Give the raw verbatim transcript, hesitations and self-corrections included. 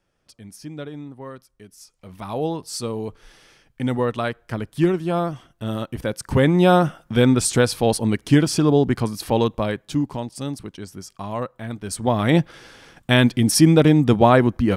In Sindarin words, it's a vowel. So in a word like Kalekirja, uh, if that's Quenya, then the stress falls on the kir syllable because it's followed by two consonants, which is this R and this Y. And in Sindarin, the Y would be a